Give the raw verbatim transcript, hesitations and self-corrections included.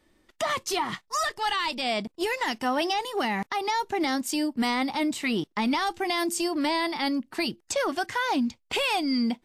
Gotcha! Look what I did! You're not going anywhere. I now pronounce you man and tree. I now pronounce you man and creep. Two of a kind. Pinned!